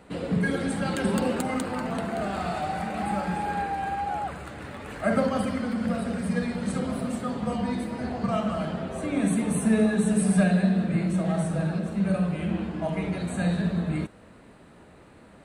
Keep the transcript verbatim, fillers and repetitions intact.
Então, basicamente, o que estás a dizer é que isto é uma sugestão para o Biggs poder comprar, não é? Sim, assim, se, se a Susana, do Biggs, ou a Susana, estiver a ouvir, ou quem quer que seja, do Biggs,